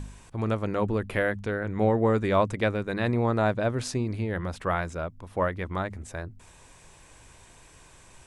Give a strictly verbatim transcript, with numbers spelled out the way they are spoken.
Someone of a nobler character and more worthy altogether than anyone I've ever seen here must rise up before I give my consent.